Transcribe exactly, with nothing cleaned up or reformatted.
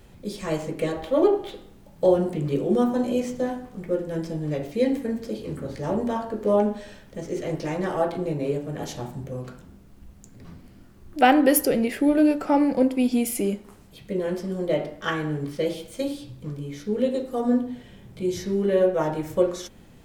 Ich heiße Gertrud und bin die Oma von Esther und wurde neunzehnhundertvierundfünfzig in Großlaudenbach geboren. Das ist ein kleiner Ort in der Nähe von Aschaffenburg. Wann bist du in die Schule gekommen und wie hieß sie? Ich bin neunzehnhunderteinundsechzig in die Schule gekommen. Die Schule war die Volksschule